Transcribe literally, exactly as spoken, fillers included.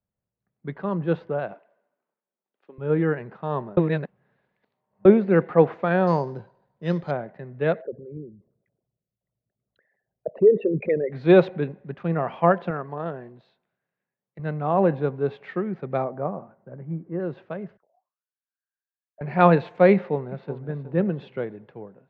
become just that, familiar and common, lose their profound impact and depth of meaning. A tension can exist be- between our hearts and our minds in the knowledge of this truth about God, that He is faithful, and how His faithfulness has been demonstrated toward us.